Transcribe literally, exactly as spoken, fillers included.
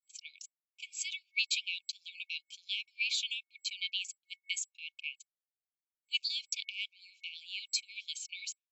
North. Consider reaching out to learn about collaboration opportunities with this podcast. We'd love to add more value to our listeners.